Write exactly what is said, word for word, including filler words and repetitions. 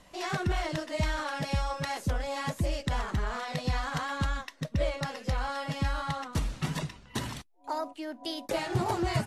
ओ cutie तेनू मैं